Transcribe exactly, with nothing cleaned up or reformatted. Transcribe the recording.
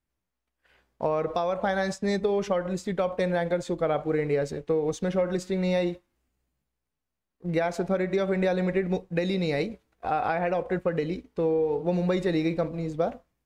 और power finance ने तो short listing top ten rankers को करा पूरे इंडिया से, तो उसमें शॉर्ट लिस्टिंग नहीं आई। Gas authority of India limited Delhi नहीं आई, I had opted for Delhi, तो वो मुंबई चली गई कंपनी इस बार।